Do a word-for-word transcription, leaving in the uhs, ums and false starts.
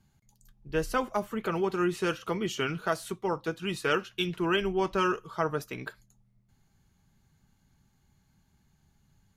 The South African Water Research Commission has supported research into rainwater harvesting.